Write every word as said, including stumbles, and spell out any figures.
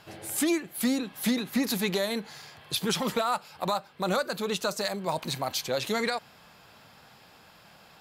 viel, viel, viel, viel zu viel Gain. Ist mir schon klar, aber man hört natürlich, dass der Amp überhaupt nicht matscht. Ja, ich gehe mal wieder.